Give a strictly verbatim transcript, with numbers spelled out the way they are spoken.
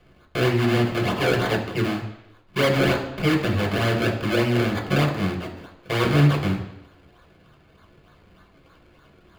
President Joseph to Frederick Papen has arrived at the Wayland Camping for instance.